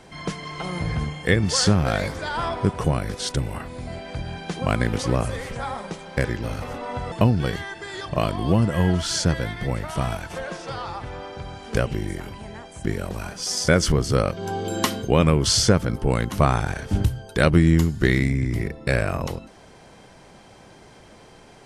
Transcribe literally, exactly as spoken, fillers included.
Inside the Quiet Storm. My name is Love, Eddie Love, only on one oh seven point five W B L S. That's what's up. one oh seven point five W B L S.